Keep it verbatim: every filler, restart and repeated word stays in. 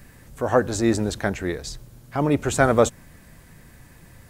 for heart disease in this country is? How many percent of us